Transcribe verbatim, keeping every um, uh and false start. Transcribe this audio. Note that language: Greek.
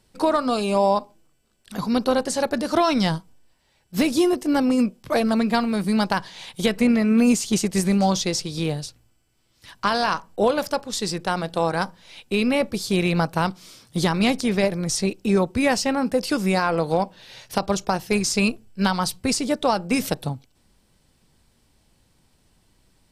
Κορονοϊό έχουμε τώρα τέσσερα πέντε χρόνια. Δεν γίνεται να μην, να μην κάνουμε βήματα για την ενίσχυση της δημόσιας υγείας. Αλλά όλα αυτά που συζητάμε τώρα είναι επιχειρήματα για μια κυβέρνηση η οποία σε έναν τέτοιο διάλογο θα προσπαθήσει να μας πείσει για το αντίθετο.